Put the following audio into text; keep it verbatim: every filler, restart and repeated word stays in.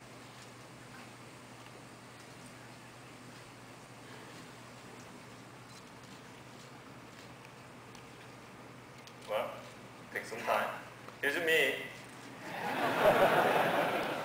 뭐야? 백성탄. 요즘이